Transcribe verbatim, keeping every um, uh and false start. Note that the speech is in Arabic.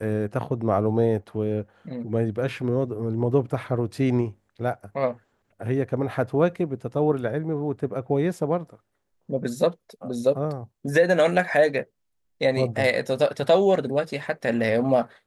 آه، تاخد معلومات و... مم. وما يبقاش الموضوع الموضوع بتاعها روتيني، لا. اه. هي كمان هتواكب التطور العلمي وتبقى كويسة برضه. ما بالظبط بالظبط. اه. زائد انا اقول لك حاجه، يعني اتفضل. آه، تط- تطور دلوقتي حتى اللي هم